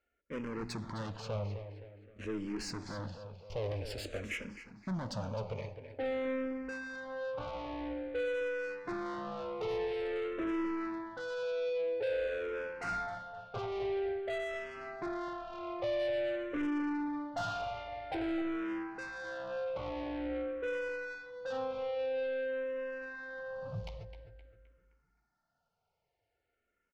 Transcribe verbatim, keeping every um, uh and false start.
in order to break from the use of the polling suspension. One more time, opening.